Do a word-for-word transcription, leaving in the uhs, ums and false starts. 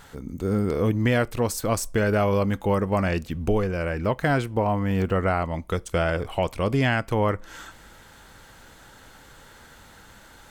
De, hogy miért rossz, az például, amikor van egy boiler egy lakásban, amire rá van kötve hat radiátor,